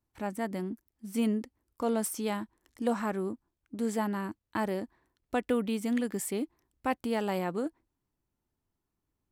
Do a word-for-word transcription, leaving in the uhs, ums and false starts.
जादों जीन्द, कलसिया, ल'हारू, दुजाना आरो पटौदीजों लोगोसे पाटियालायाबो।